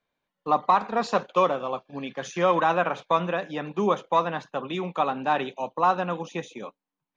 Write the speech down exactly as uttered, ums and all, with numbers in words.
La part receptora de la comunicació haurà de respondre i ambdues poden establir un calendari o pla de negociació.